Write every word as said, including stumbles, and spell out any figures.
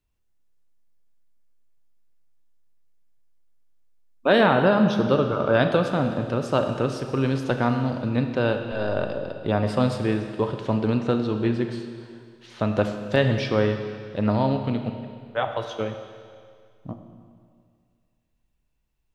لا يا لا مش للدرجة. يعني انت مثلا، انت بس انت بس كل ميزتك عنه ان انت آه، يعني ساينس بيزد، واخد فاندمنتالز وبيزكس، فانت فاهم شوية، انما هو ممكن يكون بيحفظ شوية.